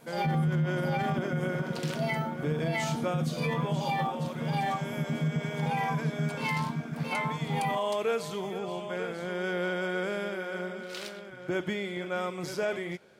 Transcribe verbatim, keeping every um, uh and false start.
عشقت دوباره همین آرزومه ببینم زری